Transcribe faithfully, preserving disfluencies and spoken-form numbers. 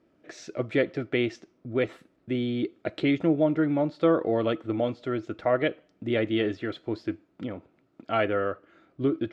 objective based with the occasional wandering monster, or like the monster is the target. The idea is you're supposed to, you know, either loot the